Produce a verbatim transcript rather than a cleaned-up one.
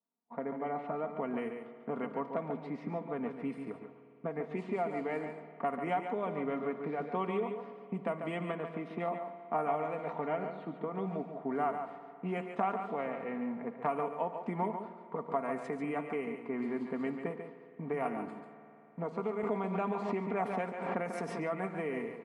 mujer embarazada pues le, le reporta muchísimos beneficios. Beneficios a nivel cardíaco, a nivel respiratorio y también beneficios a la hora de mejorar su tono muscular y estar pues en estado óptimo pues para ese día que, que evidentemente dé a luz. Nosotros recomendamos siempre hacer tres sesiones de,